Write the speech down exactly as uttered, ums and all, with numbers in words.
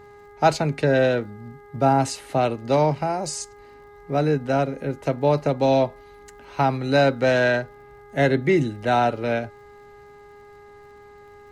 هرچند که بحث فردا هست، ولی در ارتباط با حمله به اربیل در